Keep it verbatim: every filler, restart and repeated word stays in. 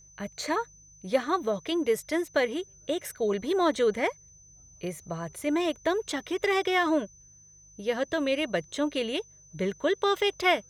अच्छा, यहाँ walking distance पर ही एक स्कूल भी मौजूद है? इस बात से मैं एकदम चकित रह गया हूँ। यह तो मेरे बच्चों के लिए बिलकुल पर्फ़ेक्ट है।